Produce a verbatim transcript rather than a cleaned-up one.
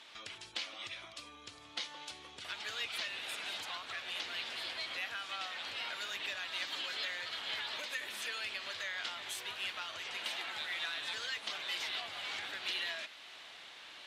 I'm really excited to see them talk. I mean, like, they have a, a really good idea for what they're what they're doing and what they're um, speaking about, like things to do before you die. It's really like motivational for me to